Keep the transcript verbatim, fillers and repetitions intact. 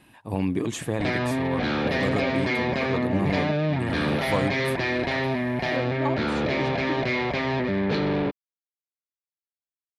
هو ما بيقولش فيها ليركس، هو مجرد بيت ومجرد ان هو فايب.